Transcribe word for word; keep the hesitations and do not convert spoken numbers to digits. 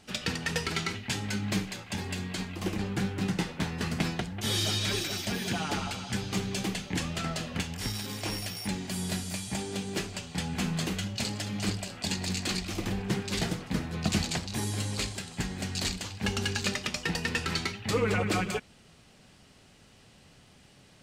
Ooh, la, la, la.